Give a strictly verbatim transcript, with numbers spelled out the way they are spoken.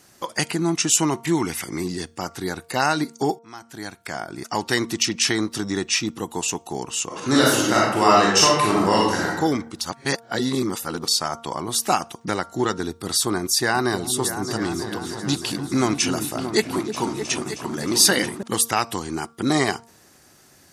è che non ci sono più le famiglie patriarcali o matriarcali, autentici centri di reciproco soccorso. Nella società attuale ciò che una volta era compito è passato allo Stato, dalla cura delle persone anziane al sostentamento di chi non ce la fa. E qui cominciano i problemi seri. Lo Stato è in apnea.